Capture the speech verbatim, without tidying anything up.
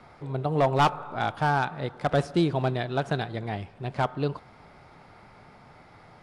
มันต้องรองรับค่า capacity ของมันเนี่ยลักษณะยังไงนะครับเรื่อง